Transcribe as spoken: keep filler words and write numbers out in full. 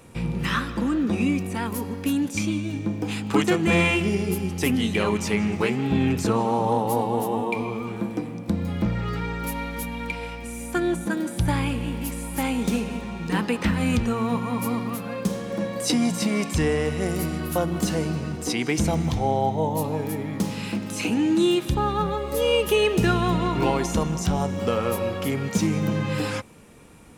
哪管宇宙變遷，陪着你，正義柔情永在。生生世世亦難被替代，痴痴這份情似比深海。情義放於劍道，愛心擦亮劍尖。